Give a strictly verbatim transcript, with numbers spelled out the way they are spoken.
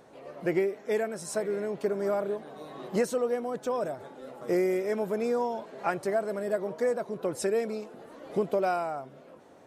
de que era necesario tener un Quiero Mi Barrio, y eso es lo que hemos hecho ahora. Eh, hemos venido a entregar de manera concreta junto al Ceremi, junto a la